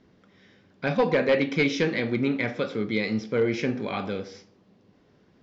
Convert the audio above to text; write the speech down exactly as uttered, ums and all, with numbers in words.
I hope their dedication and winning efforts will be an inspiration to others.